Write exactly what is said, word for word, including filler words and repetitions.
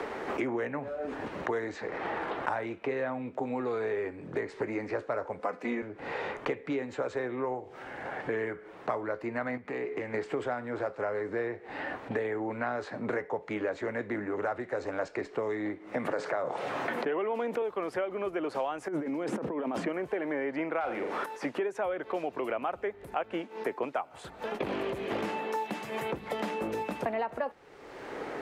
Y bueno, pues ahí queda un cúmulo de, de experiencias para compartir, que pienso hacerlo eh, paulatinamente en estos años a través de, de unas recopilaciones bibliográficas en las que estoy enfrascado. Llegó el momento de conocer algunos de los avances de nuestra programación en Telemedellín Radio. Si quieres saber cómo programarte, aquí te contamos. Bueno, la pro